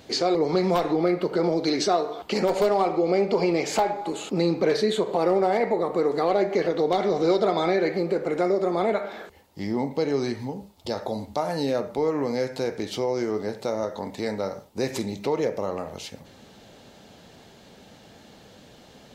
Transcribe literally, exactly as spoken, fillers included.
Quizás los mismos argumentos que hemos utilizado, que no fueron argumentos inexactos ni imprecisos para una época, pero que ahora hay que retomarlos de otra manera, hay que interpretarlos de otra manera. Y un periodismo que acompañe al pueblo en este episodio, en esta contienda definitoria para la nación.